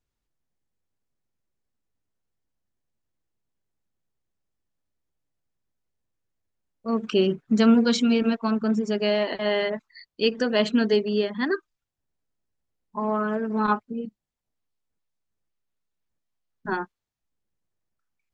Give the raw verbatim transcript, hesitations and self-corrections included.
Okay. Jammu Kashmir में कौन कौन सी जगह है? एक तो वैष्णो देवी है है ना? और वहाँ पे, हाँ,